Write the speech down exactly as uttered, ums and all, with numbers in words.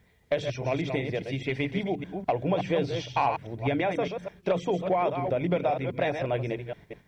A jornalista em exercício efetivo, algumas vezes alvo de ameaças, traçou o quadro da liberdade de imprensa na Guiné.